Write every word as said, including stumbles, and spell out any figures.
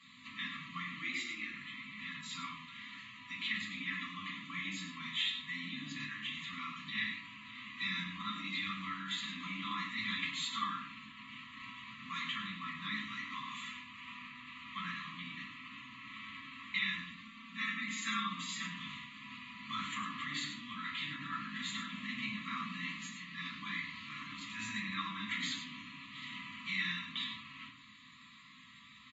and avoid wasting energy. And so the kids began to look at ways in which they use energy throughout the day. And one of these young learners said, well, you know, I think I can start by turning my nightlight off when I don't need it. And that may sound simple, but for a preschool or a kindergartner to start thinking about things in that way. I was visiting an elementary school, and